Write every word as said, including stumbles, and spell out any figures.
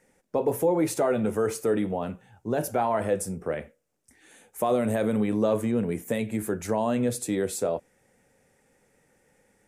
But before we start into verse thirty-one, let's bow our heads and pray. Father in heaven, we love you and we thank you for drawing us to yourself.